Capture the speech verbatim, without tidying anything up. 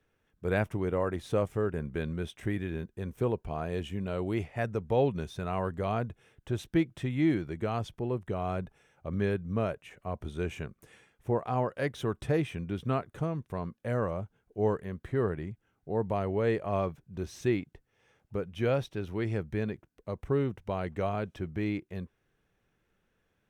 But after we had already suffered and been mistreated in, in Philippi, as you know, we had the boldness in our God to speak to you the gospel of God amid much opposition. For our exhortation does not come from error or impurity or by way of deceit, but just as we have been approved by God to be in